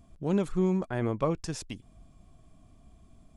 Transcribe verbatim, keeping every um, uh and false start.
one of whom I am about to speak.